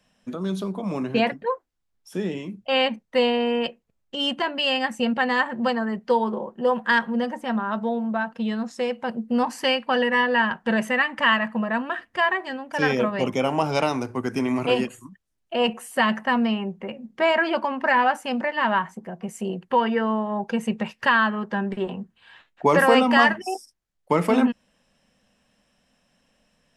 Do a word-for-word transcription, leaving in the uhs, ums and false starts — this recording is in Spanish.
También son comunes aquí. ¿cierto? Sí. Este, y también así empanadas, bueno, de todo. Lo, ah, una que se llamaba bomba, que yo no sé, pa- no sé cuál era la, pero esas eran caras, como eran más caras, yo nunca la Sí, probé. porque eran más grandes, porque tienen más relleno, Ex- ¿no? Exactamente. Pero yo compraba siempre la básica, que sí, pollo, que sí, pescado también. ¿Cuál Pero fue de la carne, más, cuál fue la ujú,